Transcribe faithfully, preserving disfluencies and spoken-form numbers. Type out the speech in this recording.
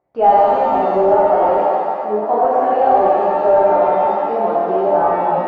ত্যাগী Navodaya college, দুশ বছৰীয়া ঐতিহ্যৰ নৱশক্তি মন্দিৰ গাঁও